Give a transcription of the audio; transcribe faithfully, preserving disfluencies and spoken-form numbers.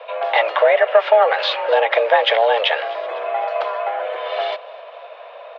and greater performance than a conventional engine.